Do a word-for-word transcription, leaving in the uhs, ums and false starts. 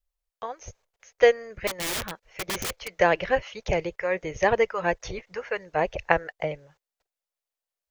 Hans Steinbrenner fait des études d'art graphique à l'école des arts décoratifs d'Offenbach am Main.